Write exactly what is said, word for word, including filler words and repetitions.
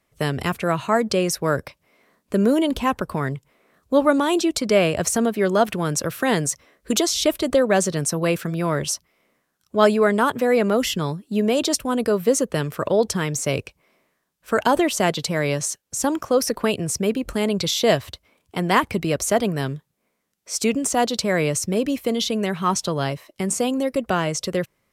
them after a hard day's work. The moon in Capricorn will remind you today of some of your loved ones or friends who just shifted their residence away from yours. While you are not very emotional, you may just want to go visit them for old time's sake. For other Sagittarius, some close acquaintance may be planning to shift, and that could be upsetting them. Student Sagittarius may be finishing their hostel life and saying their goodbyes to their